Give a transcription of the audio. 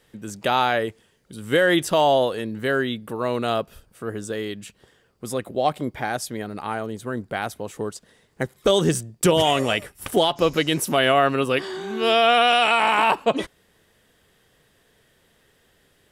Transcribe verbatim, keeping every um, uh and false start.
This guy who's very tall and very grown up for his age was like walking past me on an aisle, and he's wearing basketball shorts. I felt his dong like flop up against my arm, and I was like, ah!